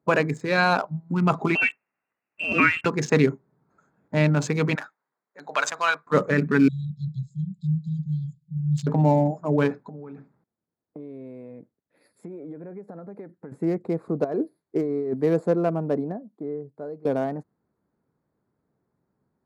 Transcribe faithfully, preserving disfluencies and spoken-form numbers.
para que sea muy masculino y un toque serio. Eh, no sé qué opinas. En comparación con el pro el pro no sé cómo no huele cómo huele. Eh, sí, yo creo que esta nota que percibes que es frutal, eh, debe ser la mandarina que está declarada en